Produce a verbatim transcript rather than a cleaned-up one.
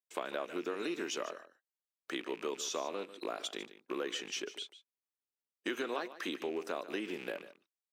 Find out who their leaders are. People build solid, lasting relationships. You can like people without leading them.